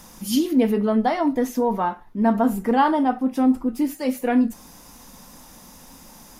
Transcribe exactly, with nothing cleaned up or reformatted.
Dziwnie wyglądają te słowa, nabazgrane na początku czystej stronicy.